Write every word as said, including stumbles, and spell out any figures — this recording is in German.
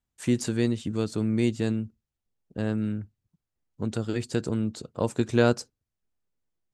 viel zu wenig über so Medien ähm, unterrichtet und aufgeklärt.